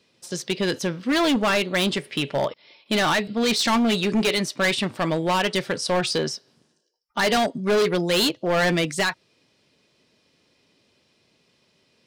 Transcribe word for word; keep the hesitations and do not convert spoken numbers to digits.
This because it's a really wide range of people. You know, I believe strongly you can get inspiration from a lot of different sources. I don't really relate or am exact